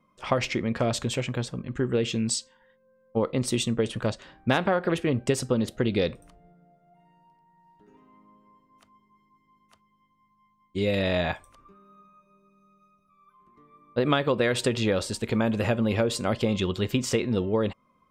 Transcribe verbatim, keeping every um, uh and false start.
harsh treatment costs, construction costs, improved relations, or institution embracement costs. Manpower coverage and discipline is pretty good. Yeah. I think Michael there, Stogiosis, the commander of the heavenly host and archangel, will defeat Satan in the war in